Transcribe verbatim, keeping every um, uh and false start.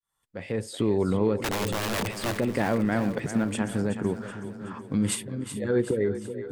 بحسه اللي هو تقيل شوية، بحسه كلكع قوي معاهم، بحس ان انا مش عارف اذاكره ومش مش قوي كويس.